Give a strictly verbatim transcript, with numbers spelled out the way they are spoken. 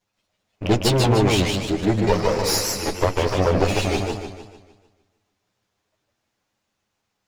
L'étymologie de l'Elianos n'est pas clairement définie.